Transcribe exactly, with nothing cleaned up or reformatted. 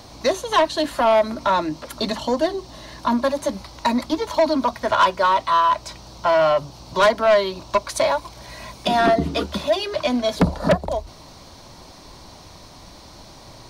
This is actually from um, Edith Holden, um, but it's a, an Edith Holden book that I got at a library book sale, and it came in this purple